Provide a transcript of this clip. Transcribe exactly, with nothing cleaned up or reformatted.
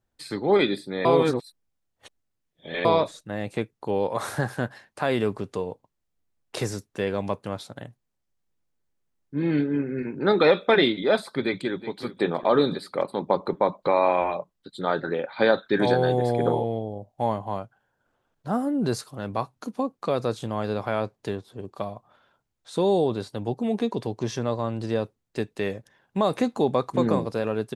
すごいですね。そうそうえー、ですね。結構体力と削って頑張ってましたね。うんうんうん。なんかやっぱり安くできるコツっていうのはあるんですか？そのバックパッカーたちの間で流行ってるじゃないですけど。おー、はいはい。なんですかね。バックパッカーたちの間で流行ってるというか、そうですね。僕も結構特殊な感じでやってて、まあ結構バックパッカーのうん。方やられて